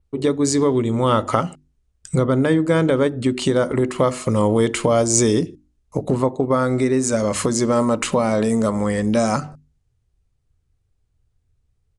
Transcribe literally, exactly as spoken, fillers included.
Bujjaguzibwa buli mwaka nga bannayuganda bajjukira lwe twafuna obwetwaze okuva ku Bangereza abafuzi b'amatwale nga mwenda